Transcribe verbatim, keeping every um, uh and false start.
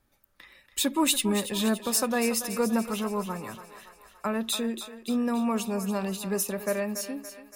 Przypuśćmy, że posada jest godna pożałowania, ale czy inną można znaleźć bez referencji?